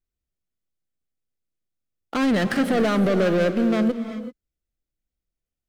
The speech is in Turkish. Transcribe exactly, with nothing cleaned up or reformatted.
Aynen kafe lambaları bilmem ne.